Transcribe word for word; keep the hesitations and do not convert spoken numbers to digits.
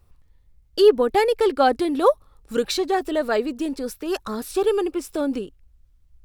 ఈ బొటానికల్ గార్డెన్లో వృక్ష జాతుల వైవిధ్యం చూస్తే ఆశ్చర్యమనిపిస్తోంది.